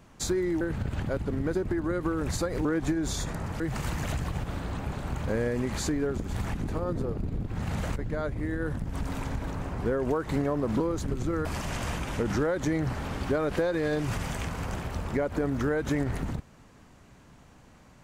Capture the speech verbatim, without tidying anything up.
See, we're at the Mississippi River and Saint Bridges, and you can see there's tons of traffic out here. They're working on the Lewis, Missouri. They're dredging down at that end. Got them dredging